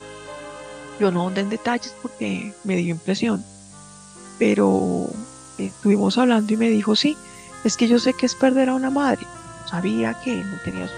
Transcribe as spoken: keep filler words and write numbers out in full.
Yo no ahondé en detalles porque me dio impresión, pero estuvimos hablando y me dijo, sí, es que yo sé que es perder a una madre. Sabía que no tenía